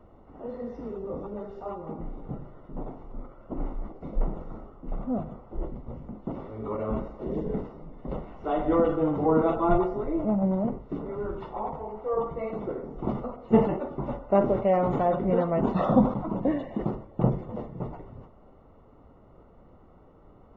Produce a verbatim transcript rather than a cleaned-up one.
I can see the other song. Huh. We can go downstairs. Side door has been boarded up, obviously. Mm-hmm. We were awful thorough dancers. That's okay, I'm a bad cleaner myself.